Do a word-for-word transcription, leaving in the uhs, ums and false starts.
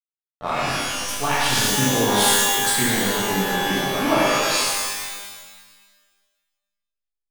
uh, flashes of people's experience with the